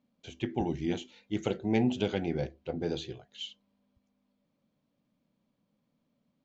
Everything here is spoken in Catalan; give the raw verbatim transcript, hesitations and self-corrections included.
tipologies i fragments de ganivet, també de sílex.